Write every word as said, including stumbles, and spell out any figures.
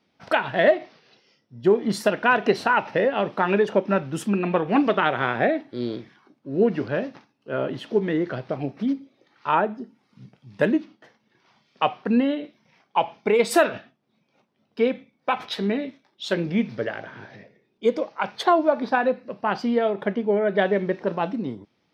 का है जो इस सरकार के साथ है और कांग्रेस को अपना दुश्मन नंबर वन बता रहा है, वो जो है इसको मैं ये कहता हूँ कि आज दलित अपने अप्रेसर के पक्ष में संगीत बजा रहा है। ये तो अच्छा हुआ कि सारे पासी और खटीक वगैरह ज़्यादा अम्बेडकरवादी नहीं हुए।